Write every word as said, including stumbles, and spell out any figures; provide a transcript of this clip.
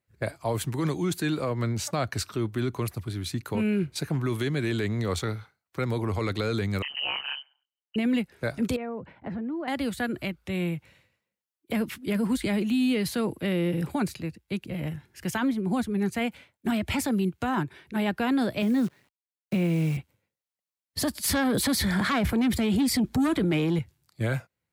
Ja, og hvis man begynder at udstille, og man snart kan skrive billedkunstner på sit visitkort, mm. så kan man blive ved med det længe, og så på den måde kan du holde dig glad længe. Nemlig. Ja. Jamen, det er jo, altså nu er det jo sådan, at øh, jeg, jeg kan huske, jeg lige så øh, Hornslet, ikke jeg skal sammenligne med Hornslet, men han sagde, når jeg passer mine børn, når jeg gør noget andet, øh, så, så, så, så har jeg fornemmelsen af, at jeg hele tiden burde male. Ja.